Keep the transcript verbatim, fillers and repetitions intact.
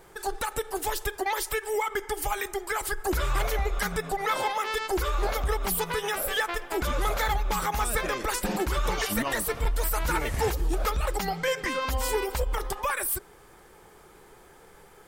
Tático, vástico, mastigo, hábito válido, gráfico. Animo cático, não é romântico. No meu grupo só tem asiático. Mandaram barra, mas é de plástico. Então dizem que é sempre pro satânico. Então largo meu baby. Juro, vou perturbar esse